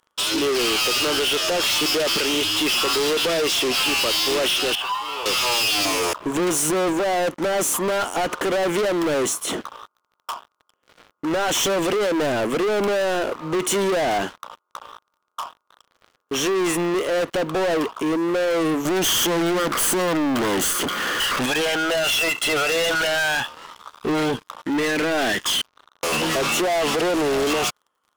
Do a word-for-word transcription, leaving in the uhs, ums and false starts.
Милый, так надо же так себя пронести, чтобы улыбаясь уйти под плащ наших слов. Вызывает нас на откровенность. Наше время, время бытия. Жизнь — это боль и наивысшая ценность. Время жить и время умирать. Хотя время немножко